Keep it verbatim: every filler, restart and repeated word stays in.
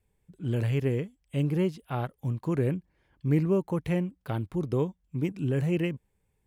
ᱞᱟᱹᱲᱦᱟᱹᱭ ᱨᱮ ᱤᱝᱨᱮᱡᱽ ᱟᱨ ᱩᱱᱠᱩ ᱨᱮᱱ ᱢᱤᱞᱣᱟᱹ ᱠᱚᱴᱷᱮᱱ ᱠᱟᱱᱯᱩᱨ ᱫᱚ ᱢᱤᱫ ᱞᱟᱹᱲᱦᱟᱹᱭ ᱨᱮ